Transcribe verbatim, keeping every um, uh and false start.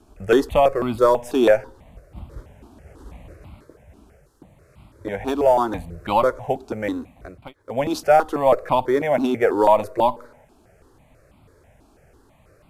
these type of results here, your headline has got to hook them in. And when you start to write copy, anyone here get writer's block?